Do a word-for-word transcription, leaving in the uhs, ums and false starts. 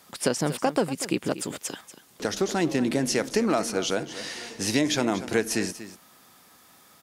sukcesem w katowickiej placówce. Ta sztuczna inteligencja w tym laserze zwiększa nam precyzję.